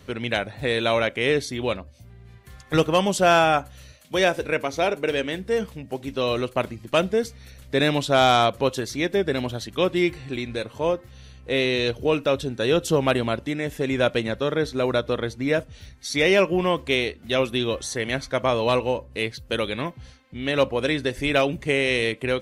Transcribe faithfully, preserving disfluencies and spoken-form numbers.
pero mirar eh, la hora que es y bueno. Lo que vamos a... Voy a repasar brevemente un poquito los participantes. Tenemos a Poche siete, tenemos a Psychotic, Linderhot, eh, Volta ochenta y ocho, Mario Martínez, Elida Peña Torres, Laura Torres Díaz. Si hay alguno que, ya os digo, se me ha escapado o algo, espero que no, me lo podréis decir, aunque creo